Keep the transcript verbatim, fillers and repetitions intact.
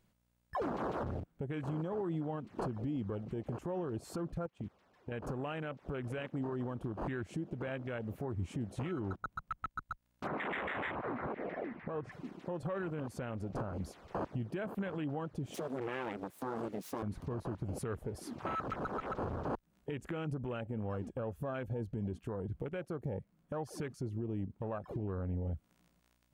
Because you know where you want to be, but the controller is so touchy that to line up exactly where you want to appear, shoot the bad guy before he shoots you, well, it's, well, it's harder than it sounds at times. You definitely want to shoot the melee before he descends closer to the surface. It's gone to black and white. L five has been destroyed, but that's okay. L six is really a lot cooler anyway.